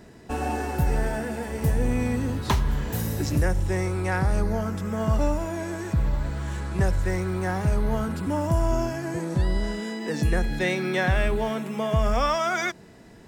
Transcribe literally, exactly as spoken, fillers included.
There's nothing I want more, nothing I want more, there's nothing I want more.